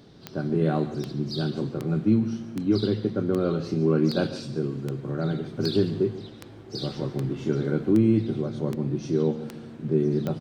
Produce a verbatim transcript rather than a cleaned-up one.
també altres mitjans alternatius, i jo crec que també una de les singularitats del, del programa que es presenta és la seva condició de gratuït, és la seva condició de